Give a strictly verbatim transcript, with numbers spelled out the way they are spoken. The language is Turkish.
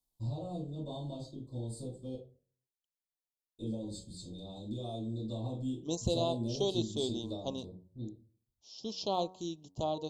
Her albümde bambaşka bir konsept ve ele alış biçimi. Yani bir albümde daha bir Mesela güzel şöyle narratif bir şekilde söyleyeyim, hani anlatıyor. Hı. şu şarkıyı gitarda